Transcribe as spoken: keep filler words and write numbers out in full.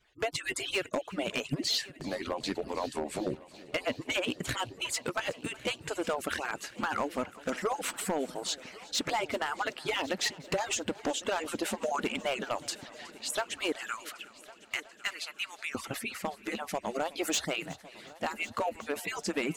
Bent u het hier ook mee eens? Nederland zit onderhand wel vol. Uh, nee, het gaat niet waar u denkt dat het over gaat, maar over roofvogels. Ze blijken namelijk jaarlijks duizenden postduiven te vermoorden in Nederland. Straks meer daarover. En er is een nieuwe biografie van Willem van Oranje verschenen. Daarin komen we veel te weten